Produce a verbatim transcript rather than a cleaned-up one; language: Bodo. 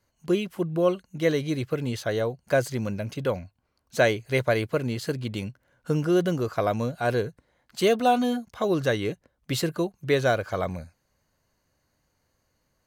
बै फुटबल गेलेगिरिफोरनि सायाव गाज्रि मोन्दांथि दं, जाय रेफारिफोरनि सोरगिदिं होंगो-दोंगो खालामो आरो जेब्लानो फाउल जायो बिसोरखौ बेजार खालामो।